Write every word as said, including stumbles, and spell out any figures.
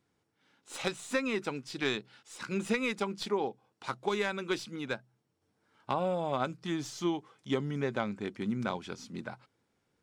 살생의 정치를 상생의 정치로 바꿔야 하는 것입니다. 아, 안뜰수 연민의당 대표님 나오셨습니다.